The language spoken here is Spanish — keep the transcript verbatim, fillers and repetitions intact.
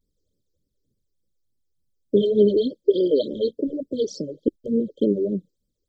La verdad es que hay como paisajes en los que no,